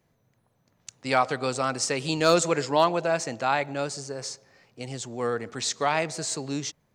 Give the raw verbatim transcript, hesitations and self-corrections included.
The author goes on to say, he knows what is wrong with us and diagnoses us in his word and prescribes the solution